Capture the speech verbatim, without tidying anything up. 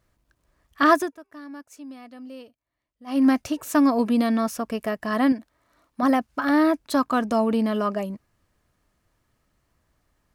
आज त कामाक्षी म्याडमले लाइनमा ठिकसँग उभिन नसकेका कारण मलाई पाँच चक्कर दौडिन लगाइन्।